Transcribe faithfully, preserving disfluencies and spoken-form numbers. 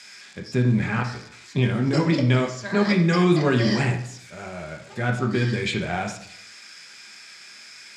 It didn't happen. You know, nobody knows. Right. Nobody knows where you went. Uh, God forbid they should ask.